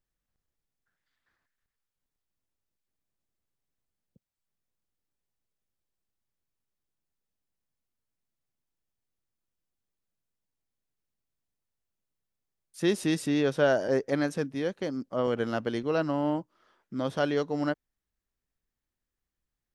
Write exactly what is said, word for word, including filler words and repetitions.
Sí, sí, sí, o sea, eh, en el sentido es que, a ver, en la película no, no salió como una